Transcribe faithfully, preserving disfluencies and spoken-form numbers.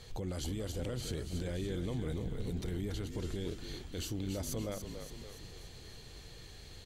con las vías de Renfe, de ahí el nombre, ¿no? Entrevías es porque es una zona